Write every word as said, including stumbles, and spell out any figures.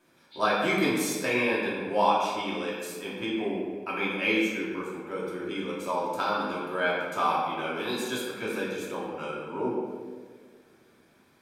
Like, you can stand and watch Helix, and people, I mean, age groupers will go through Helix all the time, and they'll grab the top, you know, and it's just because they just don't know the rule.